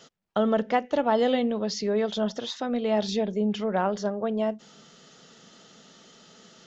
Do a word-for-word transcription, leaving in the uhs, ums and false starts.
El mercat treballa la innovació i els nostres familiars jardins rurals han guanyat.